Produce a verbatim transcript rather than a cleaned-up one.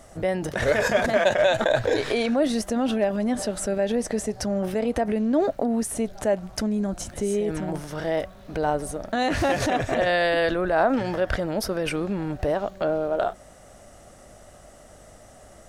Band. et, et moi justement je voulais revenir sur Sauvageot. Est-ce que c'est ton véritable nom ou c'est ta, ton identité? C'est ton... mon vrai blaze. euh, Lola, mon vrai prénom, Sauvageot, mon père, euh, voilà.